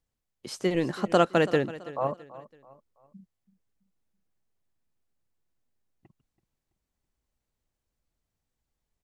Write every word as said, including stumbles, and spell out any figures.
してるんで、働かれてるんですか？